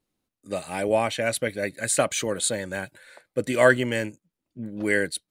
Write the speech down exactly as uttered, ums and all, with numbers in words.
the eyewash aspect. I, I stopped short of saying that, but the argument where it's